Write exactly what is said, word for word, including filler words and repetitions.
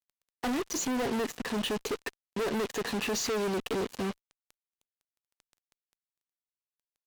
I'd like to see what makes the country tick, what makes the country so unique in itself.